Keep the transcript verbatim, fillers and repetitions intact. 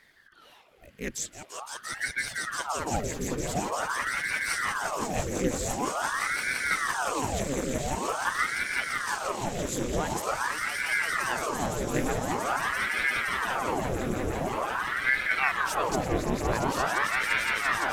It's... It's...